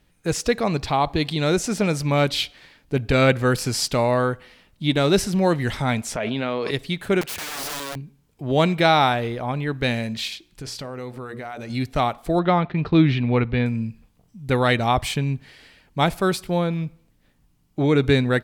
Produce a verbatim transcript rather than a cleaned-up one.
Let's stick on the topic. You know, this isn't as much the dud versus star. You know, this is more of your hindsight. You know, if you could have chosen one guy on your bench to start over a guy that you thought foregone conclusion would have been the right option, my first one would have been Rick